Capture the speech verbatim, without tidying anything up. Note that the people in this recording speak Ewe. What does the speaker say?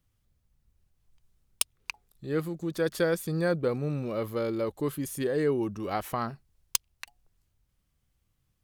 Yevukutsetse si nye gbemumu eve le kofi si eye woɖu afã.